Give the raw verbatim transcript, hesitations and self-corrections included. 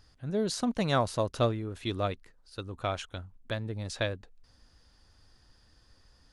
"And there is something else I'll tell you if you like," said Lukashka, bending his head.